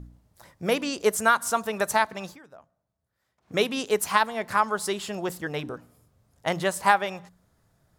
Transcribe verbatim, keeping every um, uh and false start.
Maybe it's not something that's happening here, though. Maybe it's having a conversation with your neighbor and just having